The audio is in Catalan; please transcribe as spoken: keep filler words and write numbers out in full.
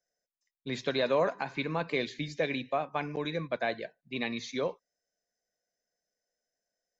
L'historiador afirma que els fills d'Agripa van morir en batalla, d'inanició.